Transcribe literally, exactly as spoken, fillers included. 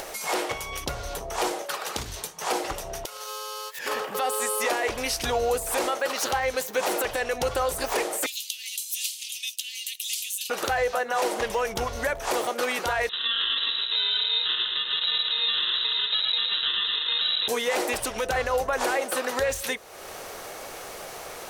Was ist hier eigentlich los? Immer wenn ich reime, es bitte sagt deine Mutter ausgefickt. Nur drei Banausen, wir wollen guten Rap, noch am Louis Deit. Projekt, ich zog mit einer Oberlines in Wrestling.